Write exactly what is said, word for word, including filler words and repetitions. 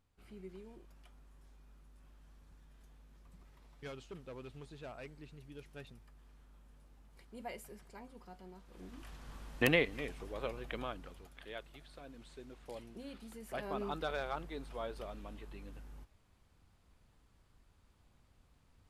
Viel Bewegung. Ja, das stimmt, aber das muss ich ja eigentlich nicht widersprechen. Nee, weil es, es klang so gerade danach irgendwie. Nee, nee, nee, so war es auch nicht gemeint. Also kreativ sein im Sinne von nee, dieses, vielleicht ähm, mal eine andere Herangehensweise an manche Dinge.